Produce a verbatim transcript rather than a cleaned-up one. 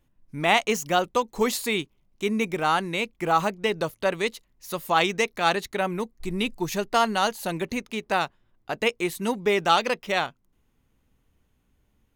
ਮੈਂ ਇਸ ਗੱਲ ਤੋਂ ਖੁਸ਼ ਸੀ ਕਿ ਨਿਗਰਾਨ ਨੇ ਗ੍ਰਾਹਕ ਦੇ ਦਫ਼ਤਰ ਵਿੱਚ ਸਫ਼ਾਈ ਦੇ ਕਾਰਜਕ੍ਰਮ ਨੂੰ ਕਿੰਨੀ ਕੁਸ਼ਲਤਾ ਨਾਲ ਸੰਗਠਿਤ ਕੀਤਾ ਅਤੇ ਇਸ ਨੂੰ ਬੇਦਾਗ਼ ਰੱਖਿਆ।